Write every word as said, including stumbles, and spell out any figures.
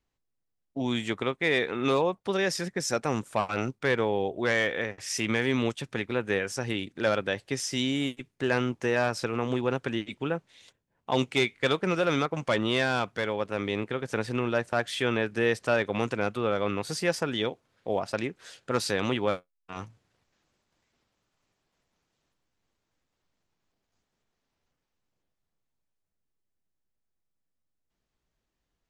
Uy, yo creo que no podría decir que sea tan fan, pero ué, eh, sí me vi muchas películas de esas y la verdad es que sí plantea hacer una muy buena película, aunque creo que no es de la misma compañía, pero también creo que están haciendo un live action, es de esta de cómo entrenar a tu dragón. No sé si ya salió o va a salir, pero se ve muy buena.